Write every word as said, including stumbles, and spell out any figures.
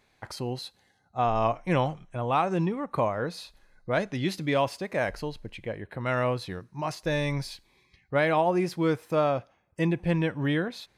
axles. Uh, you know, and a lot of the newer cars, right? They used to be all stick axles, but you got your Camaros, your Mustangs, right? All these with uh, independent rears.